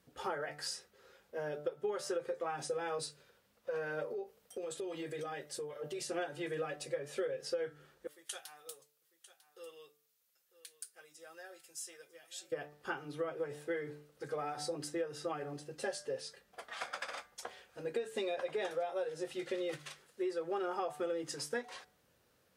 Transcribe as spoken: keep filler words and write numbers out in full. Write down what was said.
Pyrex. Uh, but borosilicate glass allows uh, all, almost all U V light, or a decent amount of U V light, to go through it. So if we put our little, if we put our little, little L E D on there, we can see that we actually get patterns right the way through the glass onto the other side, onto the test disc. And the good thing again about that is if you can use, these are one and a half millimeters thick.